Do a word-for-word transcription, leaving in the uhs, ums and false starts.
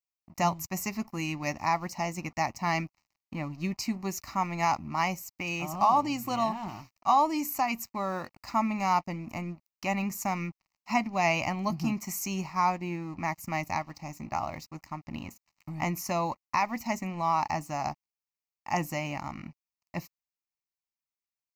dealt specifically with advertising at that time. You know, YouTube was coming up, MySpace, oh, all these little, yeah. all these sites were coming up and, and getting some headway and looking mm-hmm. to see how to maximize advertising dollars with companies. Right. And so advertising law as a, as a, um, if